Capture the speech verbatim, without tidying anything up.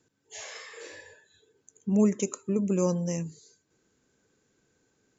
мультик влюбленные